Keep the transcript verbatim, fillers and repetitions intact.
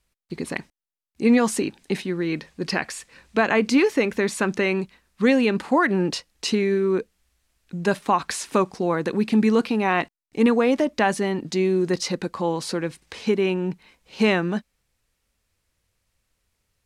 you could say. And you'll see if you read the text. But I do think there's something really important to the fox folklore that we can be looking at in a way that doesn't do the typical sort of pitting him